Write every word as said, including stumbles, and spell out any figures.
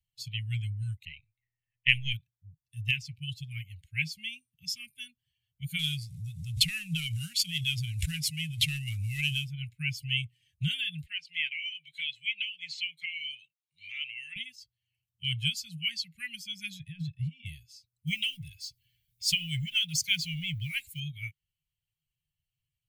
So they really working. And what, is that supposed to like impress me or something? Because the, the term diversity doesn't impress me. The term minority doesn't impress me. None of that impressed me at all because we know these so-called minorities are just as white supremacists as, as he is. We know this. So if you're not discussing with me black folk, I,